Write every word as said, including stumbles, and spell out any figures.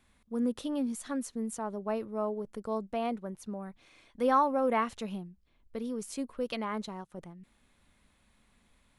When the king and his huntsmen saw the white roe with the gold band once more, they all rode after him, but he was too quick and agile for them.